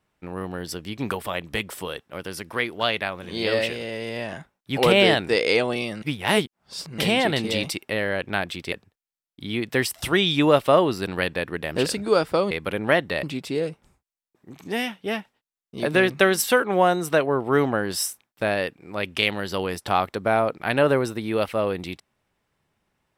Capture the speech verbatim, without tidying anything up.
rumors of you can go find Bigfoot or there's a great white out in the yeah, ocean. Yeah, yeah, yeah. You or can. The, the alien. Yeah, you can in G T A. Er, not G T A. You, there's three U F Os in Red Dead Redemption. There's a U F O. Okay, but in Red Dead. G T A. Yeah, yeah. There, there's certain ones that were rumors that like gamers always talked about. I know there was the U F O in G T A.